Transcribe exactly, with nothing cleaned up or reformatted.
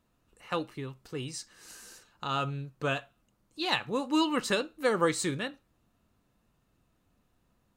help you, please. Um, but yeah, we'll we'll return very very soon then.